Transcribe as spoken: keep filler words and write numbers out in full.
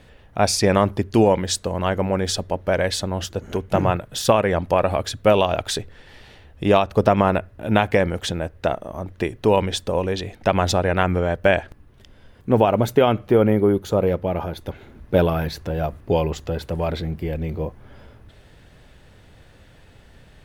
Ässien Antti Tuomisto on aika monissa papereissa nostettu tämän sarjan parhaaksi pelaajaksi. Jaatko tämän näkemyksen, että Antti Tuomisto olisi tämän sarjan M V P? No varmasti Antti on niin kuin yksi sarjan parhaista pelaajista ja puolustajista varsinkin. Ja niin kuin